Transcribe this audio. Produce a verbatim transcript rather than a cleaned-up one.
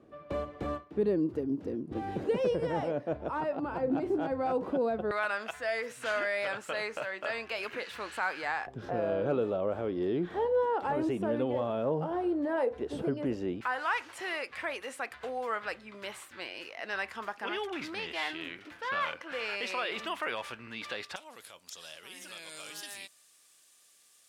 Dim, dim, dim, dim. I, I missed my roll call, everyone. I'm so sorry. I'm so sorry. Don't get your pitchforks out yet. Um, uh, hello, Lara. How are you? Hello. I haven't seen so you in a good. while. I know. It's so busy. Is, I like to create this like aura of like you missed me, and then I come back and we I'm always like, miss you. Exactly. So it's like it's not very often these days Tara comes on air either.